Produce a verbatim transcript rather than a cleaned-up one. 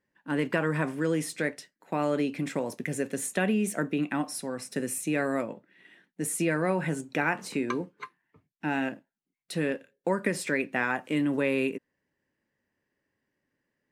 Uh, they've got to have really strict quality controls, because if the studies are being outsourced to the C R O, the C R O has got to uh, to orchestrate that in a way